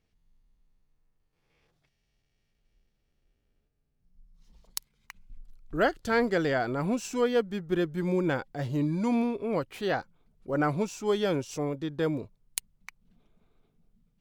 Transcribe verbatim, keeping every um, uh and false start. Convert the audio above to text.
Rectangle a n'ahosuo yɛ bibire bi mu na ahennum nwɔtwe a wɔn ahosuo yɛ nson deda mu.